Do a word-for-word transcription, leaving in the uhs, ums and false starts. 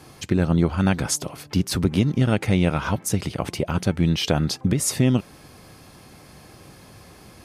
Spielerin Johanna Gastorf, die zu Beginn ihrer Karriere hauptsächlich auf Theaterbühnen stand, bis Film